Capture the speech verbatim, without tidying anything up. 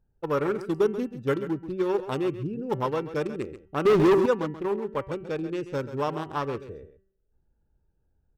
વરણ સુગંધિત જડીબુટ્ટીઓ અને ઘીનું હવન કરીને અને યોગ્ય મંત્રોનું પઠન કરીને સર્જવામાં આવે છે.